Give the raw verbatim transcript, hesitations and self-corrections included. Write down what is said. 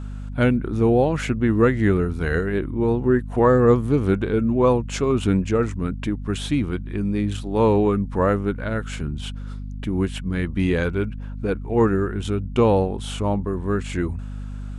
and though all should be regular there, it will require a vivid and well-chosen judgment to perceive it in these low and private actions, to which may be added that order is a dull, somber virtue.